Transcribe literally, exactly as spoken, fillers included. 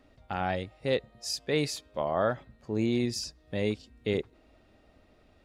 I hit spacebar, please make it